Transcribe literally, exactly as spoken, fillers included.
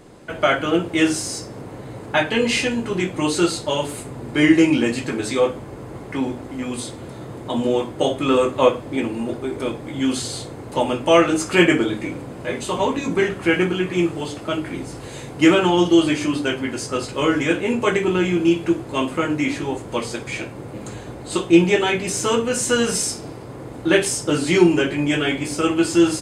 pattern is attention to the process of building legitimacy, or to use a more popular, or you know, uh, use common parlance, credibility. Right? So how do you build credibility in host countries? Given all those issues that we discussed earlier, in particular you need to confront the issue of perception. So Indian I T services, let's assume that Indian I T services